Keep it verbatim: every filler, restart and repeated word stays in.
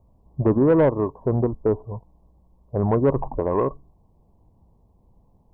Debido a la reducción del peso, el muelle recuperador